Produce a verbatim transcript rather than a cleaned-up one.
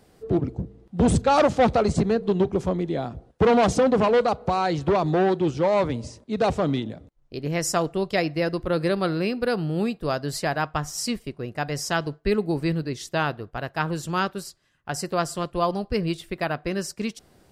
público. Buscar o fortalecimento do núcleo familiar. Promoção do valor da paz, do amor dos jovens e da família. Ele ressaltou que a ideia do programa lembra muito a do Ceará Pacífico, encabeçado pelo governo do estado. Para Carlos Matos, a situação atual não permite ficar apenas criticando.